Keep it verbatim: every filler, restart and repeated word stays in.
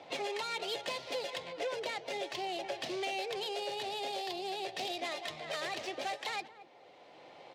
तुम्हारी तक ढूंढा तुझे मैंने, तेरा आज पता